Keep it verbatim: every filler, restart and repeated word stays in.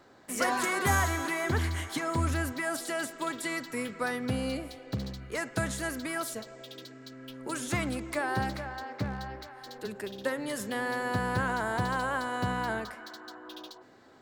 Потеряли время, я уже сбился с пути, ты пойми. Я точно сбился, уже никак. Только дай мне знак.